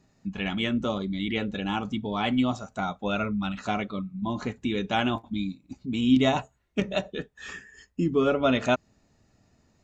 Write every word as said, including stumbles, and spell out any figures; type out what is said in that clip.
entrenamiento y me iría a entrenar tipo años hasta poder manejar con monjes tibetanos mi, mi ira y poder manejar